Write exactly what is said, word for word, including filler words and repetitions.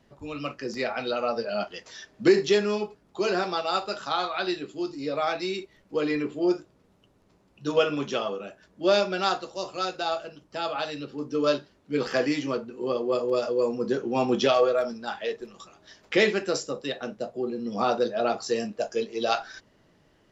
الحكومة المركزية عن الأراضي العراقية. بالجنوب كلها مناطق خاضعة لنفوذ إيراني ولنفوذ دول مجاورة، ومناطق أخرى تابعة لنفوذ دول بالخليج ومجاورة من ناحية أخرى. كيف تستطيع أن تقول أن هذا العراق سينتقل إلى